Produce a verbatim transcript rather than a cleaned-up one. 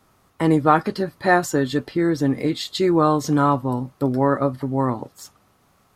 An evocative passage appears in H G Wells' novel "The War of the Worlds".